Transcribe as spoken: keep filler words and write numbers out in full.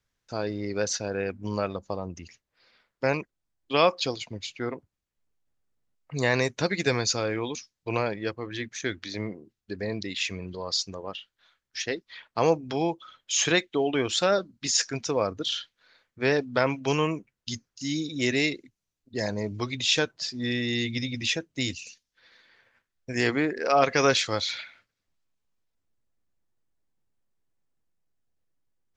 Tay vesaire bunlarla falan değil. Ben rahat çalışmak istiyorum. Yani tabii ki de mesai olur. Buna yapabilecek bir şey yok. Bizim de benim de işimin doğasında var bu şey. Ama bu sürekli oluyorsa bir sıkıntı vardır. Ve ben bunun gittiği yeri, yani bu gidişat e, gidi gidişat değil diye bir arkadaş var.